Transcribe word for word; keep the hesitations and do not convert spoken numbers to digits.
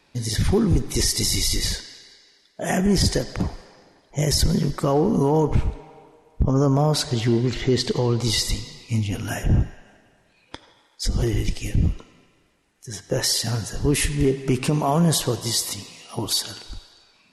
It is full with these diseases. Every step, as when you go out from the mosque, you will face all these things in your life. So very, very careful. This is the best chance. We should be, become honest for this thing ourselves.